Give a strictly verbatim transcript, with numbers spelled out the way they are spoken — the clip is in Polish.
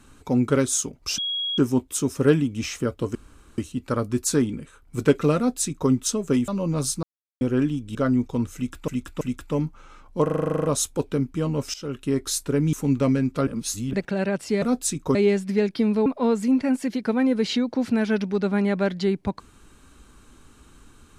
Kongresu Przywódców Religii Światowych i Tradycyjnych. W deklaracji końcowej dano naznanie religii, ganiu konfliktom oraz potępiono wszelkie ekstremizm, fundamentalizm. Deklaracja jest wielkim wołaniem o zintensyfikowanie wysiłków na rzecz budowania bardziej pokojowej